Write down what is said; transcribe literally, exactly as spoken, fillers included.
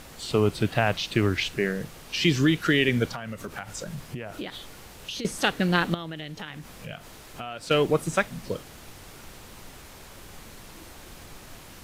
So it's attached to her spirit. She's recreating the time of her passing. Yeah. Yeah. She's stuck in that moment in time. Yeah. Uh, so what's the second flip?